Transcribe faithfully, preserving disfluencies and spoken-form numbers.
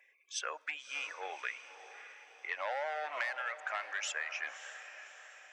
So be ye holy in all manner of conversation,